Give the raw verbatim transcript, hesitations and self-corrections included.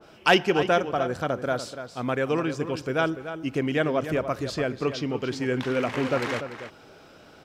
Hay que votar para dejar atrás a María Dolores de Cospedal y que Emiliano García Paje sea el próximo presidente de la Junta de Castilla.